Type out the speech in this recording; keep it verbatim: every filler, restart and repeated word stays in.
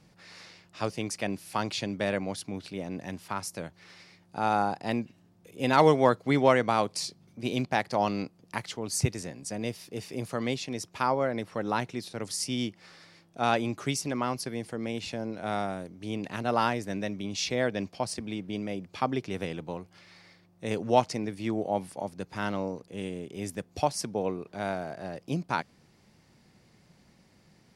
how things can function better, more smoothly, and, and faster. Uh, and in our work, we worry about the impact on actual citizens. And if, if information is power, and if we're likely to sort of see uh, increasing amounts of information uh, being analyzed and then being shared and possibly being made publicly available, uh, what, in the view of, of the panel, uh, is the possible uh, uh, impact